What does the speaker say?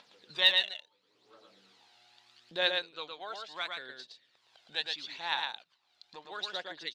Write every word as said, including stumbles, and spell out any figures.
then, then the worst records that you have, the worst records that